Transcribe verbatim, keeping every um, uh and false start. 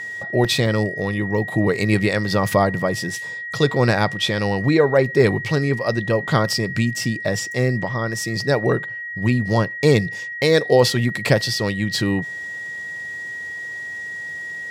or channel on your Roku or any of your Amazon Fire devices. Click on the Apple channel, and we are right there with plenty of other dope content. B T S N, Behind the Scenes Network. We want in. And also, you can catch us on YouTube.